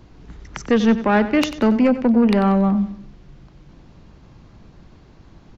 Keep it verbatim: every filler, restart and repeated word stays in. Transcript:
Скажи папе, чтоб я погуляла.